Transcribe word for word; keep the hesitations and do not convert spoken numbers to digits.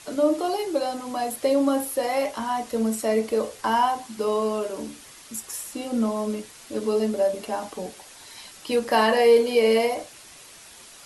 Eu não tô lembrando, mas tem uma série... Ai, tem uma série que eu adoro. Esqueci o nome. Eu vou lembrar daqui a pouco. Que o cara, ele é